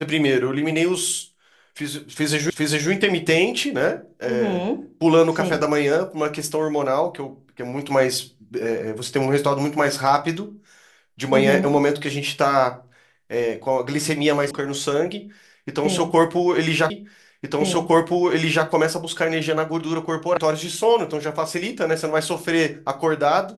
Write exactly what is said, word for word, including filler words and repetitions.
Primeiro, eu eliminei os. Fiz, fiz, jejum, fiz jejum intermitente, né? É, Uhum. pulando o café da Sim. manhã, por uma questão hormonal, que, eu, que é muito mais. É, você tem um resultado muito mais rápido. De manhã é o Uhum. momento que a gente está com a glicemia mais no sangue. Então, o seu Sim. corpo, ele já. Então, o seu Sim. corpo, ele já começa a buscar energia na gordura corporal. Horas de sono, então já facilita, né? Você não vai sofrer acordado.